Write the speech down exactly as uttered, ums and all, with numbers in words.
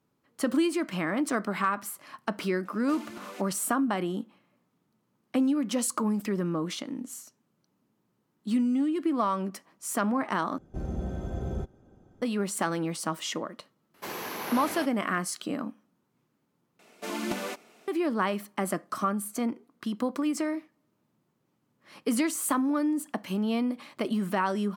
to please your parents or perhaps a peer group or somebody, and you were just going through the motions. You knew you belonged somewhere else, that you were selling yourself short. I'm also going to ask you, live your life as a constant people pleaser? Is there someone's opinion that you value